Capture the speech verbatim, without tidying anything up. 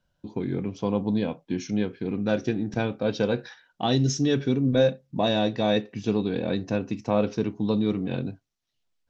koyuyorum. Sonra bunu yap diyor. Şunu yapıyorum derken internette açarak aynısını yapıyorum ve bayağı gayet güzel oluyor ya. İnternetteki tarifleri kullanıyorum yani.